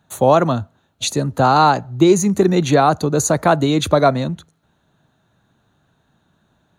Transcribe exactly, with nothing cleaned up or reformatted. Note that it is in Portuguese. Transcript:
forma de tentar desintermediar toda essa cadeia de pagamento.